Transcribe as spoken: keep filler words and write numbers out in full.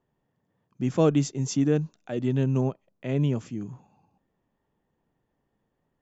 Before this incident I didn't know any of you.